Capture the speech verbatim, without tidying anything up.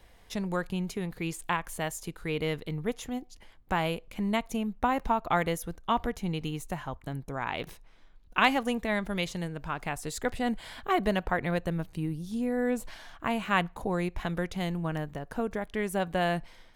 working to increase access to creative enrichment by connecting B I P O C artists with opportunities to help them thrive. I have linked their information in the podcast description. I've been a partner with them a few years. I had Corey Pemberton, one of the co-directors of the